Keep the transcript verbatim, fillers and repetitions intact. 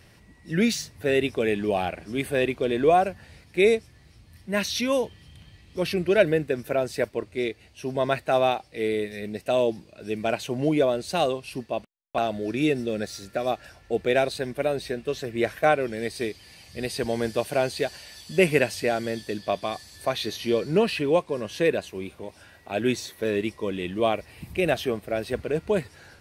Luis Federico Leloir. Luis Federico Leloir, que nació coyunturalmente en Francia porque su mamá estaba eh, en estado de embarazo muy avanzado, su papá estaba muriendo, necesitaba operarse en Francia, entonces viajaron en ese, en ese momento a Francia. Desgraciadamente el papá falleció, no llegó a conocer a su hijo, a Luis Federico Leloir, que nació en Francia, pero después